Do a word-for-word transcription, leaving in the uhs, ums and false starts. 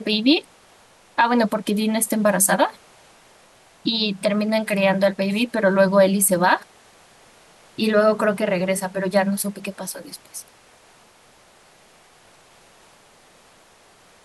baby. Ah, bueno, porque Dean está embarazada y terminan criando al baby, pero luego Ellie se va y luego creo que regresa, pero ya no supe qué pasó después.